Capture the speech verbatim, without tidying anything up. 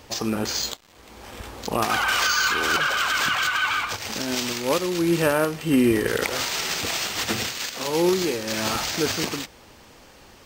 Awesomeness. Wow. And what do we have here? Oh yeah, this is the